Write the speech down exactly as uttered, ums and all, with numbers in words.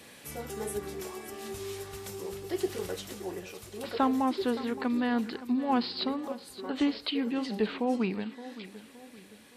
Вот эти трубочки более жесткие. Some masters recommend moisten these tubules before weaving.